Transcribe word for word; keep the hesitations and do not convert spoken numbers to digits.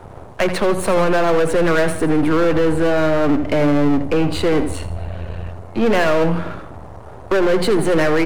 I told someone that I was interested in Druidism and ancient, you know, religions and everything.